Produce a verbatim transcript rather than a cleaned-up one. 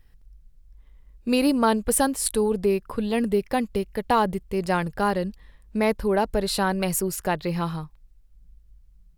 ਮੇਰੇ ਮਨਪਸੰਦ ਸਟੋਰ ਦੇ ਖੁੱਲ੍ਹਣ ਦੇ ਘੰਟੇ ਘਟਾ ਦਿੱਤੇ ਜਾਣ ਕਾਰਨ ਮੈਂ ਥੋੜ੍ਹਾ ਪਰੇਸ਼ਾਨ ਮਹਿਸੂਸ ਕਰ ਰਿਹਾ ਹਾਂ।